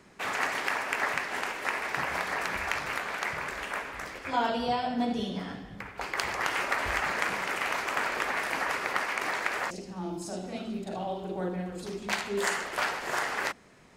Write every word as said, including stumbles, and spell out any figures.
Claudia Medina. To come. So thank you to all of the board members. Would you please